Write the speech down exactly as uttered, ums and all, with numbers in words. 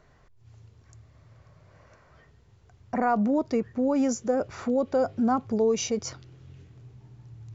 работы поезда фото на площадь